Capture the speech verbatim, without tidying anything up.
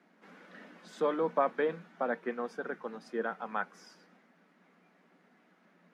Solo va Ben para que no se reconociera a Max.